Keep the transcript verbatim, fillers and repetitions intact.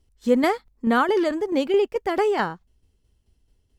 என்ன நாளைல இருந்து நெகிழிக்கு தடையா?